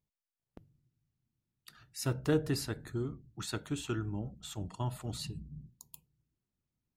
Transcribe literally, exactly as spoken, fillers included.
Sa tête et sa queue, ou sa queue seulement, sont brun foncé.